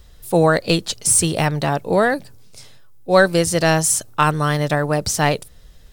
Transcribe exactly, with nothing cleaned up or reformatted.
for h c m dot org or visit us online at our website,